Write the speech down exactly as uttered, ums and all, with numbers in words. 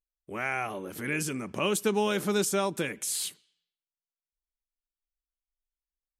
Well, if it isn't the poster boy for the Celtics.